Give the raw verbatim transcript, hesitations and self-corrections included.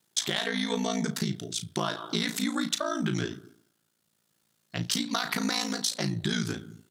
scatter you among the peoples. But if you return to me and keep my commandments and do them,